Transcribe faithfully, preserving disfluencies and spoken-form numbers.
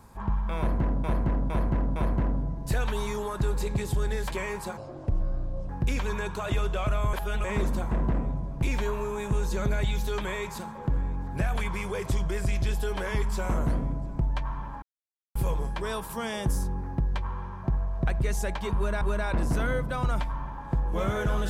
Uh, uh, uh, uh. Tell me you want them tickets when it's game time. Even to call your daughter on FaceTime. Even when we was young, I used to make time. Now we be way too busy just to make time. For my real friends, I guess I get what I, what I deserve, don't I? Word on the